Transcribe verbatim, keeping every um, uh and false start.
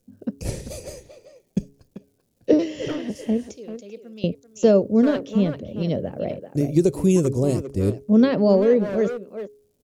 Two, take it from me. So we're so not camping. We're not camping. You know that, right? You're the queen of the glamp, dude. Well, not well. We're we're